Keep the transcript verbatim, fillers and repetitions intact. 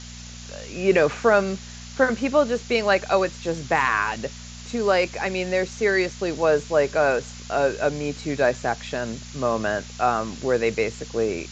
you know, from from people just being like, oh, it's just bad, to like, I mean, there seriously was like a, a, a Me Too dissection moment um, where they basically